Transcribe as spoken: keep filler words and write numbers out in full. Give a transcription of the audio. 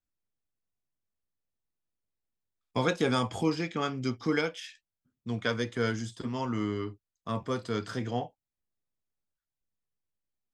En fait, il y avait un projet quand même de coloc, donc avec euh, justement le, un pote euh, très grand.